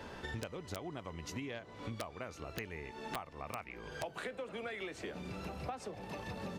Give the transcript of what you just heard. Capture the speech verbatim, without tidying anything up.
De dotze a una del migdia veuràs la tele per la ràdio. Objetos de una iglesia. Paso.